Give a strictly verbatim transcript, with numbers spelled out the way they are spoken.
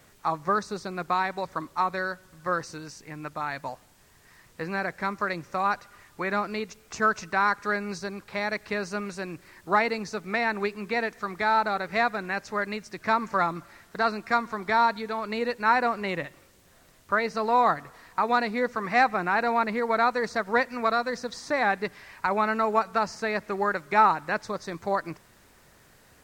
of verses in the Bible from other verses in the Bible. Isn't that a comforting thought? We don't need church doctrines and catechisms and writings of men. We can get it from God out of heaven. That's where it needs to come from. If it doesn't come from God, you don't need it, and I don't need it. Praise the Lord. I want to hear from heaven. I don't want to hear what others have written, what others have said. I want to know what thus saith the Word of God. That's what's important.